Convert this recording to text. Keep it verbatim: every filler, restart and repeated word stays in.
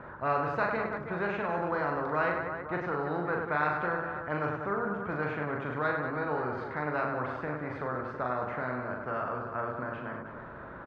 Uh, the second position all the way on the right gets it a little bit faster, and the third position, which is right in the middle, is kind of that more synthy sort of style trend that uh, I was, I was mentioning.